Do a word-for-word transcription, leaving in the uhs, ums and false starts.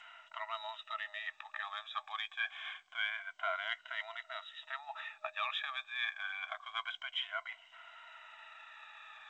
Problémom, s ktorými, pokiaľ viem, sa boríte, to je tá reakcia imunitného systému. A ďalšia vec je, ako zabezpečiť, aby